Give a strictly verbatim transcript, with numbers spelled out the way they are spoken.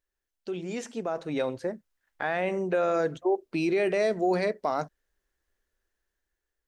तो लीज की बात हुई है उनसे। एंड जो पीरियड है वो है पाँच।